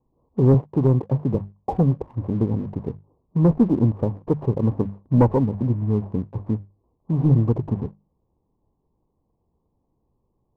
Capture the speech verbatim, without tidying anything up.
Restaurant ꯑꯁꯤꯗ ꯈꯣꯡ ꯊꯥꯡꯖꯤꯟꯕ ꯌꯥꯝꯅ ꯀꯤꯖꯩ꯫ ꯃꯁꯤꯒꯤ ꯏꯟꯐ꯭ꯔꯥꯁ꯭ꯇ꯭ꯔꯛꯆꯔ ꯑꯃꯁꯨꯡ ꯃꯐꯝ ꯑꯁꯤꯒꯤ ꯃꯤꯑꯣꯏꯁꯤꯡ ꯑꯁꯤ ꯌꯦꯡꯕꯗ ꯀꯤꯖꯩ꯫